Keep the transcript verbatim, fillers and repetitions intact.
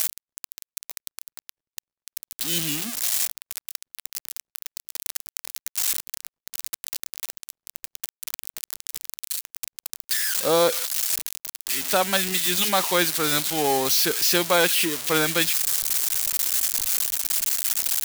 Uhum. Uh, e tá, mas me diz uma coisa, por exemplo, se, se eu bati, por exemplo, a gente...